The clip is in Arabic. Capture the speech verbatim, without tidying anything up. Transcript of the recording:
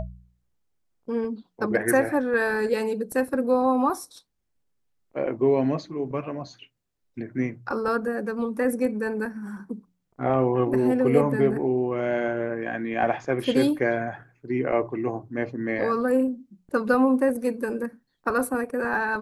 مم. طب وبحب بتسافر آه، يعني بتسافر جوه مصر؟ جوه مصر وبره مصر الاثنين. الله، ده ده ممتاز جدا ده. اه ده و- حلو وكلهم جدا ده. بيبقوا آه، يعني على حساب فري. الشركة فري، اه كلهم مية في المية يعني. والله. طب ده ممتاز جدا ده. خلاص انا كده